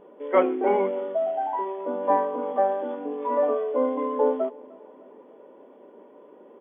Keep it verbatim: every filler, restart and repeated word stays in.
Cause food.